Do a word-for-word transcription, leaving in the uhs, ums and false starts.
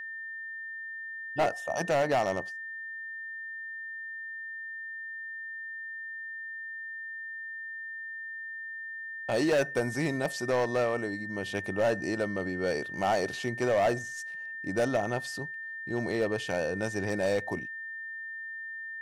لا ساعتها هاجي على نفسي. هي التنزيه النفسي ده والله هو اللي بيجيب مشاكل. الواحد ايه لما بيبقى قر- معاه قرشين كده وعايز يدلع نفسه، يوم ايه يا باشا نازل هنا ياكل.